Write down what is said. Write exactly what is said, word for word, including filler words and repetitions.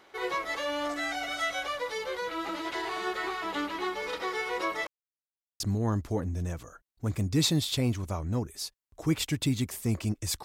It's more important than ever. When conditions change without notice, quick strategic thinking is